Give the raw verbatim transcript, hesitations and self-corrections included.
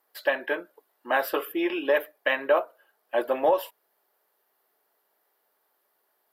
Stanton, Masserfield left Penda as the most